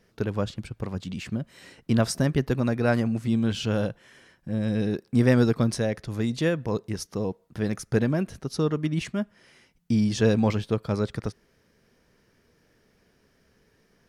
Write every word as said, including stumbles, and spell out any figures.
które właśnie przeprowadziliśmy. I na wstępie tego nagrania mówimy, że nie wiemy do końca, jak to wyjdzie, bo jest to pewien eksperyment, to co robiliśmy i że może się to okazać katastrofą.